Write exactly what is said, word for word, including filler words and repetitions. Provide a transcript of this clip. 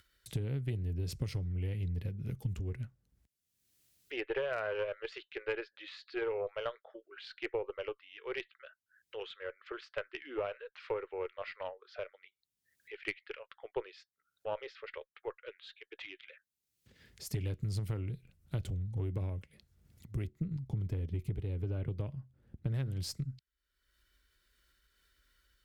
støv inne i det sparsommelige innredede kontoret. Videre er musikken deres dyster og melankolsk i både melodi og rytme, noe som gjør den fullstendig uegnet for vår nasjonale seremoni. Vi frykter at komponisten må ha misforstått vårt ønske betydelig. Stillheten som følger er tung og ubehagelig. Britten kommenterer ikke brevet der og da, men hendelsen